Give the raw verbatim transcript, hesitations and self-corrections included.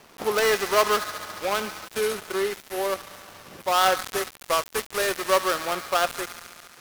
Couple layers of rubber, one, two, three, four, five, six, about six layers of rubber and one plastic